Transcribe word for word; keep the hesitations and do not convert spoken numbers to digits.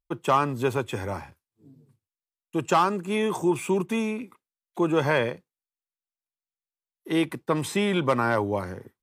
چاند جیسا چہرہ ہے. تو چاند کی خوبصورتی کو جو ہے ایک تمثیل بنایا ہوا ہے